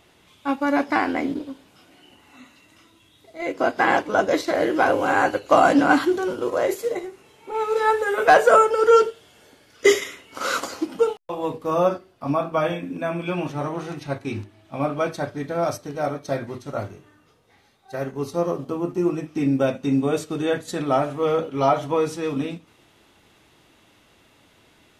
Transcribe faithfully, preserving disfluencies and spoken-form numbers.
aparatana nyo. E kotak lagi share bawa ada koin andun luas. Bawa andun kasih nurut. Wakar, আমার ভাই নাম হলো মোশাররফ হোসেন শাকিল। আমার ভাই চাকরিটা আজ থেকে আরো চার বছর আগে চার বছর অদ্যবধি উনি তিনবার তিন বয়স করে আসছেন। লাস্ট লাস্ট বয়সে উনি